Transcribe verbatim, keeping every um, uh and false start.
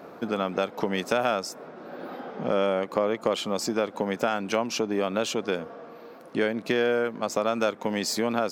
میدونم در کمیته هست، کار کارشناسی در کمیته انجام شده یا نشده، یا اینکه مثلا در کمیسیون هست